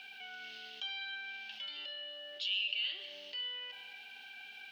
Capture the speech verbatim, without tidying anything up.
G again.